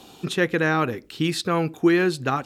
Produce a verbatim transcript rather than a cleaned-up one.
Check it out at keystone quiz dot com.